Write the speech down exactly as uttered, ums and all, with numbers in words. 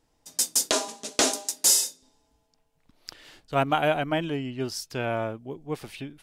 So I, I mainly used uh, with a few